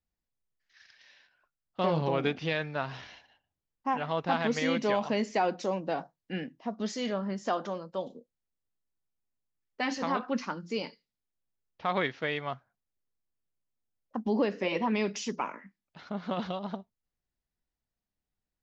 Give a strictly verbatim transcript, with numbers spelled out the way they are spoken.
哦，我的这种动物。天呐，然它它后它还没不是一种有脚，很小众的，嗯，它不是一种很小众的动物，但是它会它不常见，它会飞吗？它不会飞，它没有翅膀。